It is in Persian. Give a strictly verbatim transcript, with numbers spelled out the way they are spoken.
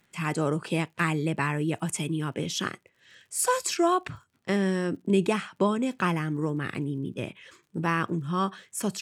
تدارک غله برای آتنیا بشن. ساتراپ نگهبان قلمرو معنی میده و اونها